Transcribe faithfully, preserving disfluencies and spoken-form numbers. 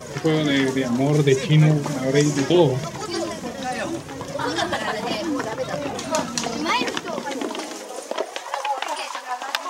Un juego de, de amor, de chino, ahora hay de todo.